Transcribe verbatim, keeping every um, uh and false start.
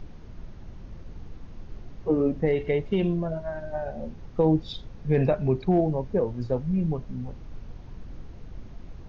Ừ, thấy cái phim ờ, câu ch- huyền thoại mùa thu nó kiểu giống như một một